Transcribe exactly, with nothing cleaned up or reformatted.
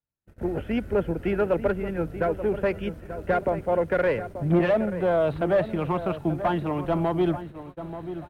Possible sortida del president i del seu séquit cap en fora al carrer. Mirem de saber si els nostres companys de la unitat mòbil